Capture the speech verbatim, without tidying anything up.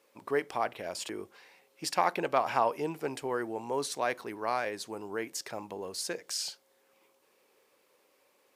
great podcast too. He's talking about how inventory will most likely rise when rates come below six.